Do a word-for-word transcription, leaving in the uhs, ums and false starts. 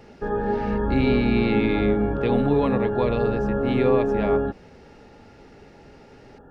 Y tengo muy buenos recuerdos de ese tío, hacía